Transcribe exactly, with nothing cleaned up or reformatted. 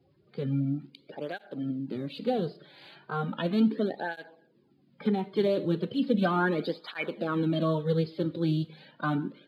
can cut it up, and there she goes. Um, I then con uh, connected it with a piece of yarn. I just tied it down the middle really simply. Um,